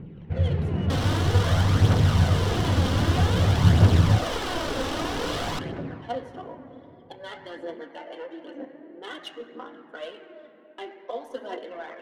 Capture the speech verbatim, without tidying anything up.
pedestal, and that doesn't, like that energy doesn't match with mine, right? I've also had interactions